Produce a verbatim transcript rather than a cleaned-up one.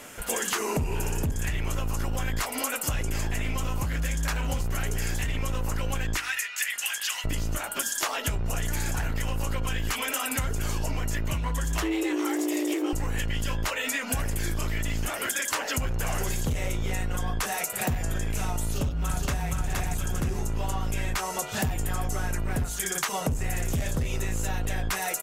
For you. Any motherfucker wanna come wanna play. Any motherfucker think that it won't spray. Any motherfucker wanna die today. Watch all these rappers fly away. I don't give a fuck about a human on earth. On my dick, my rubbers fighting, it hurts. Keep up for heavy, yo, putting in work. Look at these rappers, they quench it with thirst. forty K, yeah, and on my backpack. The cops took my backpack. So a new bong and on my pack. Now I ride around screaming funk and kept lean inside that bag.